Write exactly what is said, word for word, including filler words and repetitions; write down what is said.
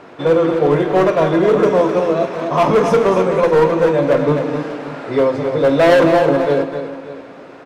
എല്ലാവരും ഒരു കോഴിക്കോടൻ അലുവയോട് നോക്കുന്ന ആവേശത്തോടെ നിങ്ങൾ നോക്കുന്നത് ഞാൻ കണ്ടു. ഈ അവസരത്തിൽ എല്ലാവർക്കും